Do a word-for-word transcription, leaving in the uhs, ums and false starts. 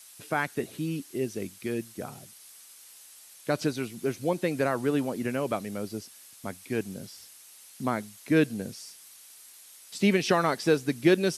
the fact that he is a good God. God says, there's, there's one thing that I really want you to know about me, Moses. My goodness. My goodness. Stephen Charnock says, the goodness